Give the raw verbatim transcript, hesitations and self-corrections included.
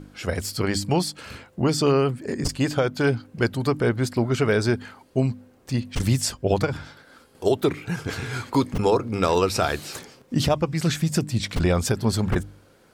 Schweiz Tourismus. Urs, es geht heute, weil du dabei bist, logischerweise um die Schweiz, oder? Oder? Guten Morgen allerseits. Ich habe ein bisschen Schweizerdeutsch gelernt seit unserem